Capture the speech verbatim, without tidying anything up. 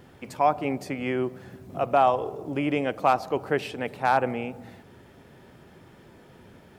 be talking to you about leading a classical Christian academy.